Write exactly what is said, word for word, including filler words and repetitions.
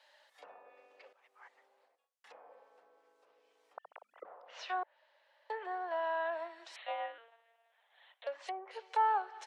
Goodbye, partner. Throw in the lines, don't think about